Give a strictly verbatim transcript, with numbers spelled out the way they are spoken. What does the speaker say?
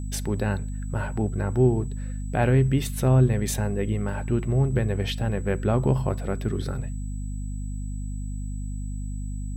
بودن محبوب نبود، برای بیست سال نویسندگی محدود موند به نوشتن وبلاگ و خاطرات روزانه.